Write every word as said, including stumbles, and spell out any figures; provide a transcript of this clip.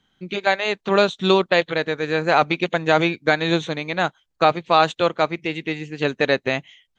उनके गाने थोड़ा स्लो टाइप रहते थे, जैसे अभी के पंजाबी गाने जो सुनेंगे ना, काफी फास्ट और काफी तेजी तेजी से चलते रहते हैं।